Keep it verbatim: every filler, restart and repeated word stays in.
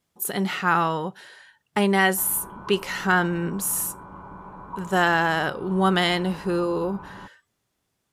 and how Inez becomes the woman who